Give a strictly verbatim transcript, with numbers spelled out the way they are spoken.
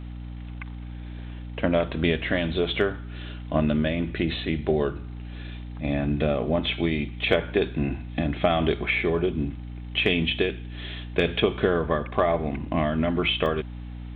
Turned out to be a transistor on the main P C board. And uh, once we checked it and, and found it was shorted and changed it, that took care of our problem. Our numbers started